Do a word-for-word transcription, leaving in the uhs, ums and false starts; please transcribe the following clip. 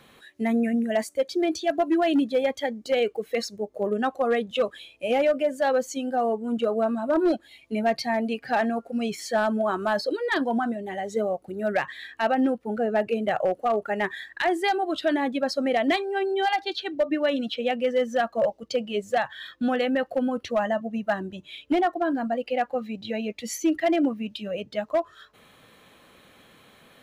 Nannyonnyola statement ya Bobi Wine gye yatadde ku Facebook olunaku olw'ejjo eyayogeza abasinga obungi obwamu abamu ne batandika n'okumuyisaamu amaaso. Munnange omwami ono alazeewo okunyolwa abanuupu nga bwe bagenda okwawukana azeemu buto n'agibasomera. Nannyonnyola kiki Bobi Wine kye yagezezzaako okutegeeza muleme kumutwala bubi bambi. Ngenda kubanga mbalekerako vidiyo ye tusinkane mu vidiyo eddako.